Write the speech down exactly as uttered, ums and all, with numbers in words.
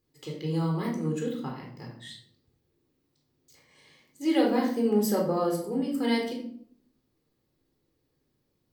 که قیامت وجود خواهد داشت. زیرا وقتی موسی بازگو می کند که